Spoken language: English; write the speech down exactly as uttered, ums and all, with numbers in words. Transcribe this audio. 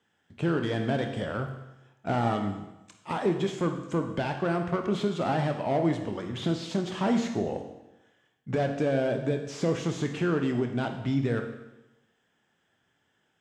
Security and Medicare. Um, I, just for, for background purposes, I have always believed, since, since high school, that, uh, that Social Security would not be there